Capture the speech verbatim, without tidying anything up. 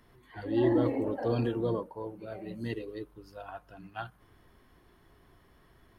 Abiga ku rutonde rw'abakobwa bemerewe kuzahatana